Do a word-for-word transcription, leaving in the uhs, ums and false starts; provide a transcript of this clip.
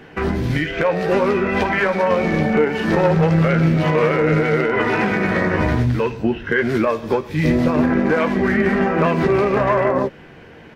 Ni se han vuelto diamantes como pensé. Los busqué en las gotitas de agüita blanca.